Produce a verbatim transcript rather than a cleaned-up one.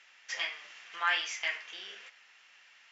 and my is empty.